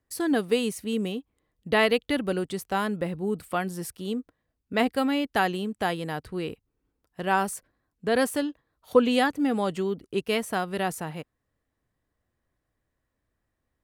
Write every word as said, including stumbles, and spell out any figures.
سو نوے عیسوی میں ڈائریکٹر بلوچستان بہبود فنڈز اسکیم، محکمہ تعلیم تعینات ہوئے راس دراصل خلیات میں موجود ایک ایسا وراثہ ہے